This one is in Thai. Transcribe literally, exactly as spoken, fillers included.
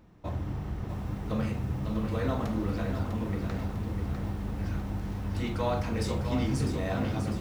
เรามาเห็นเรามาไว้เรามาดูแล้วกันนะครับเรามาดูกันนะครับพี่ก็ทำในส่วนที่ดีที่สุดแล้วนะครับ